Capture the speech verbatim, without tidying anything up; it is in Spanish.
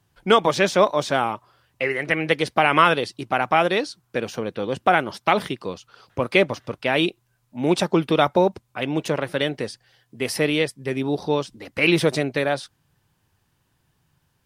No, pues eso, o sea, evidentemente que es para madres y para padres, pero sobre todo es para nostálgicos. ¿Por qué? Pues porque hay mucha cultura pop, hay muchos referentes de series, de dibujos, de pelis ochenteras